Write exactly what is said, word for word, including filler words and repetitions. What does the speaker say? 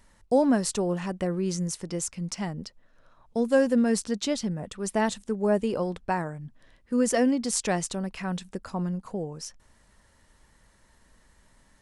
Almost all had their reasons for discontent, although the most legitimate was that of the worthy old baron, who was only distressed on account of the common cause.